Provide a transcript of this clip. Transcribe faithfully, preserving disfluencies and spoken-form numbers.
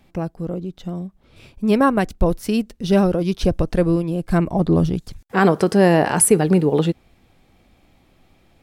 tlaku rodičov. Nemá mať pocit, že ho rodičia potrebujú niekam odložiť. Áno, toto je asi veľmi dôležité.